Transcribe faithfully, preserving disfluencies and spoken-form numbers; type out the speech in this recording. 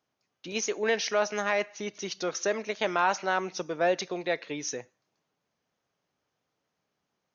Diese Unentschlossenheit zieht sich durch sämtliche Maßnahmen zur Bewältigung der Krise.